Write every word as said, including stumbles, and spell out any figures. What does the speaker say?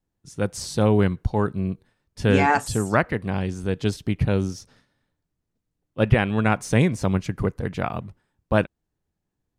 That's so important to yes. to recognize that just because, again, we're not saying someone should quit their job, but